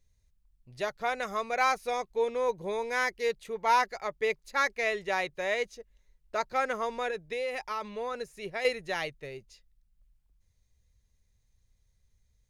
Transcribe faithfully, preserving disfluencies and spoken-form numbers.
जखन हमरासँ कोनो घोङ्घाकेँ छूबाक अपेक्षा कयल जाइत अछि तखन हमर देह आ मन सिहरि जाइत अछि।